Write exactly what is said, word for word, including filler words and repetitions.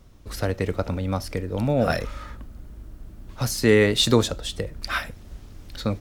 されている方もいますけれども、はい、発声指導者として、はい、その